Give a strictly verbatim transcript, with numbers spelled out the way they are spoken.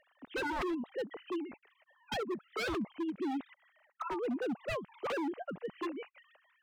Good morning, said the Phoenix. I would fain see these, calling themselves sons of the Phoenix.